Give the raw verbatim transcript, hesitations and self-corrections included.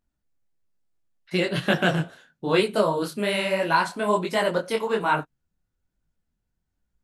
फिर वही तो, उसमें लास्ट में वो बेचारे बच्चे को भी मार